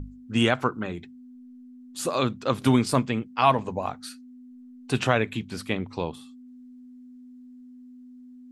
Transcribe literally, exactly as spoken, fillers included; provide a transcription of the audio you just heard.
the effort made so, of doing something out of the box to try to keep this game close.